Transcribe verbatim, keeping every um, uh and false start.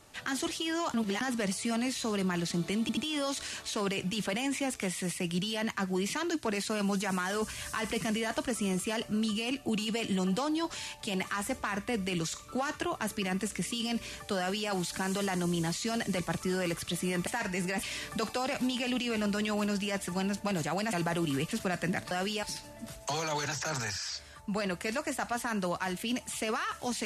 Han surgido numerosas versiones sobre malos entendidos, sobre diferencias que se seguirían agudizando, y por eso hemos llamado al precandidato presidencial Miguel Uribe Londoño, quien hace parte de los cuatro aspirantes que siguen todavía buscando la nominación del partido del expresidente. Buenas tardes, gracias. Doctor Miguel Uribe Londoño, buenos días. Buenos, bueno, ya buenas. Álvaro Uribe, gracias por atender todavía. Hola, buenas tardes. Bueno, ¿qué es lo que está pasando? ¿Al fin se va o se